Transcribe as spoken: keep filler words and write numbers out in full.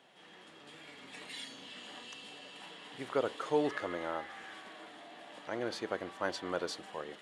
You've got a cold coming on. I'm going to see if I can find some medicine for you.